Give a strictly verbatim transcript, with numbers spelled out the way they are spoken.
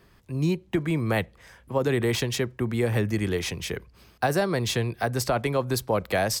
need to be met for the relationship to be a healthy relationship. As I mentioned at the starting of this podcast,